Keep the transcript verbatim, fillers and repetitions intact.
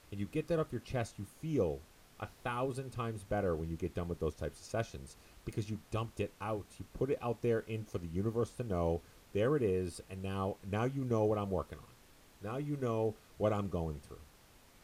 and you get that off your chest, you feel a thousand times better when you get done with those types of sessions because you dumped it out. You put it out there in for the universe to know. There it is, and now now you know what I'm working on. Now you know what I'm going through.